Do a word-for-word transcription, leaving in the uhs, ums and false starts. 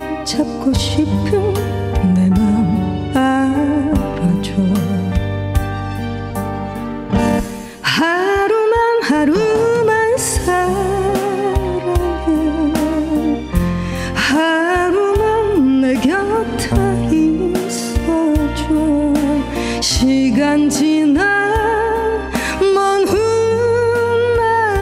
잡고 싶은 내 마음 알아줘. 하루만 하루만 사랑해. 하루만 내 곁에 있어줘. 시간 지나